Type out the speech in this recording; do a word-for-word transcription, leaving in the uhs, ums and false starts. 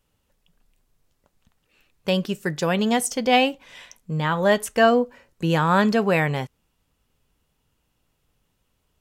Thank you for joining us today. Now let's go beyond awareness.